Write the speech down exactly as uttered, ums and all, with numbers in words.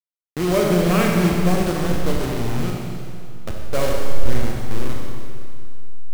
He was a man who fundamentally